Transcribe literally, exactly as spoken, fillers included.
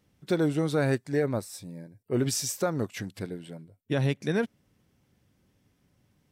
Bu televizyonu sen hackleyemezsin yani. Öyle bir sistem yok çünkü televizyonda. Ya hacklenir.